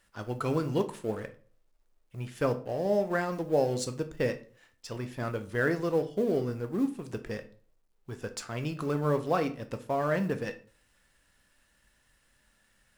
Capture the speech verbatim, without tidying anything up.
I will go and look for it." And he felt all round the walls of the pit till he found a very little hole in the roof of the pit, with a tiny glimmer of light at the far end of it.